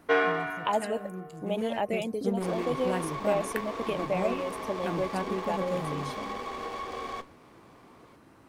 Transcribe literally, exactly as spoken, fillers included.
As with many other indigenous languages, there are significant barriers to language revitalization.